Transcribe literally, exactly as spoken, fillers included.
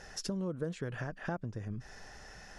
Still no adventure had ha- happened to him.